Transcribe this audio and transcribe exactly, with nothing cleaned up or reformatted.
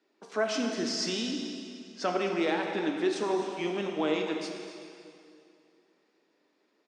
Refreshing to see somebody react in a visceral human way that's